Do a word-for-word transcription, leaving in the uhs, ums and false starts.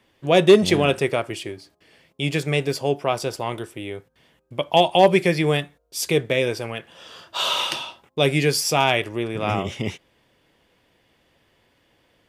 Why didn't you yeah. want to take off your shoes? You just made this whole process longer for you. But all, all because you went Skip Bayless and went, like you just sighed really loud.